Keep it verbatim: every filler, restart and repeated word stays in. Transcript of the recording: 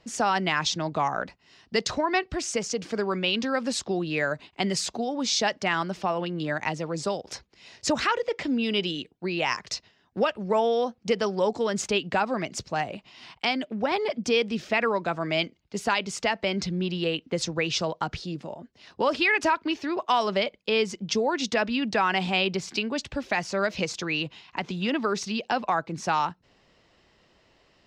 saw a National Guard. The torment persisted for the remainder of the school year, and the school was shut down the following year as a result. So how did the community react? What role did the local and state governments play? And when did the federal government decide to step in to mediate this racial upheaval? Well, here to talk me through all of it is George W. Donahue, Distinguished Professor of History at the University of Arkansas.